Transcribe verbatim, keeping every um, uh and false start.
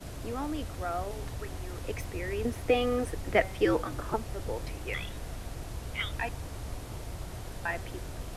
You only grow when you experience things that feel uncomfortable to you. I by people